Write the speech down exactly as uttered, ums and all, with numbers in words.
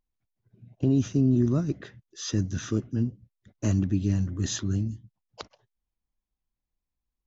"Anything you like," said the footman, and began whistling.